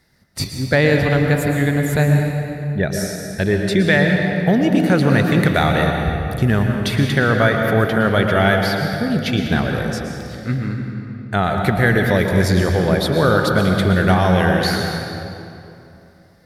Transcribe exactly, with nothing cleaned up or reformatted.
Too-bay is what I'm guessing you're gonna say? Yes, I did two-bay, only because when I think about it, you know, two terabyte, four terabyte drives are pretty cheap nowadays. Mm-hmm. Uh, compared to if, like, this is your whole life's work, spending two hundred dollars,